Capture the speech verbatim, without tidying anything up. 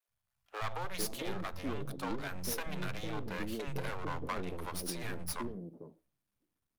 Laboris kiel adjunkto en seminario de Hind-Eŭropa lingvoscienco.